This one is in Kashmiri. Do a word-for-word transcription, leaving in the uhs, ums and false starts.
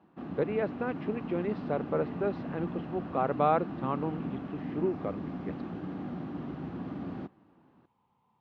ریاستہ چھُنہٕ چٲنِس سرپرستس امہِ قٕسمُک کارٕبار ژھانٛڈُن یُس ژٕ شروٗع کرُن چھُکھ یژھان۔